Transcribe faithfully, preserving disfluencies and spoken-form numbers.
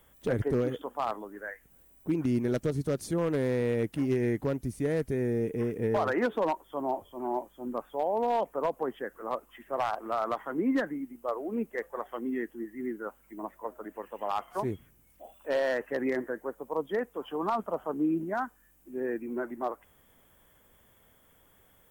Certo, perché è giusto farlo, direi. Quindi nella tua situazione chi, eh, quanti siete? E, e... Guarda, io sono, sono, sono, sono da solo, però poi c'è quella, ci sarà la, la famiglia di, di Baruni, che è quella famiglia di tunisini della settimana scorsa di Porto Palazzo, sì. eh, che rientra in questo progetto. C'è un'altra famiglia eh, di, una, di marocchini